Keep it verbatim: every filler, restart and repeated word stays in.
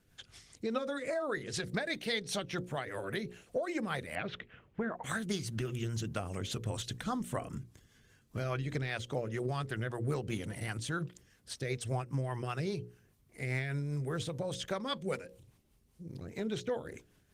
in other areas. If Medicaid's such a priority, or you might ask, where are these billions of dollars supposed to come from? Well, you can ask all you want. There never will be an answer. States want more money, and we're supposed to come up with it. End of story.